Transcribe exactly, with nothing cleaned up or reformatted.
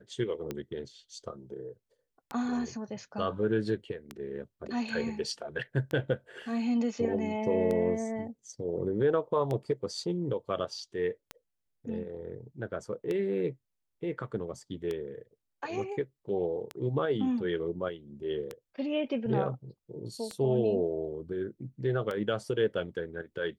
中学の受験したんで、ああ、そうですダか。ブル受験でやっぱり大大変で変。したね。大変ですよ本当、ね。そう。で、上の子はもう結構進路からして、えうん。ー、なんかそう、絵、絵描くのが好きで、えー、まあ、結構上手いとうん。いえば上手いんで、クリエイティブで、あな方向に。そう。で、で、なんかイラストレーターみたいになりたいって